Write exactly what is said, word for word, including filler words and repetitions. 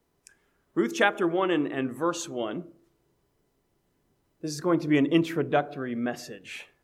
Ruth chapter one and, and verse one. This is going to be an introductory message